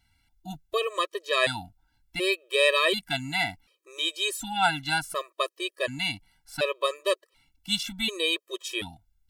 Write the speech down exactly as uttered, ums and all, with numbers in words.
उप्पर मत जाएओ ते गैराई कन्नै निजी सोआल जां संपत्ति कन्नै सरबंधत किश बी नेईं पुच्छेओ।